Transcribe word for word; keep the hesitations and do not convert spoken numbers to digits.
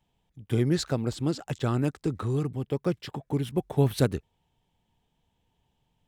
دویمِس کمرس منٛز اچانک تہٕ غٲر متوقع چِكہِ كورُس بہٕ خوفزدٕ ۔